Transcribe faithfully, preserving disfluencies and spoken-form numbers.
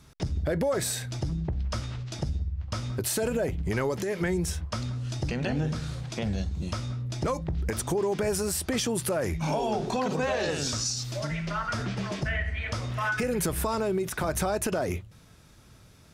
Hey boys, it's Saturday. You know what that means? Game day? Game day, yeah. Nope, it's Korobaz's Specials Day. Oh, Korobaz! Heading to Whānau meets Kaitaia today.